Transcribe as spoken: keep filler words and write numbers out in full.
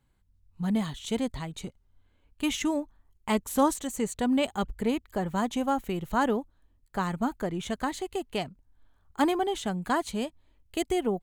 મને આશ્ચર્ય થાય છે કે શું એક્ઝોસ્ટ સિસ્ટમને અપગ્રેડ કરવા જેવા ફેરફારો કારમાં કરી શકાશે કે કેમ અને મને શંકા છે કે તે રોકાણ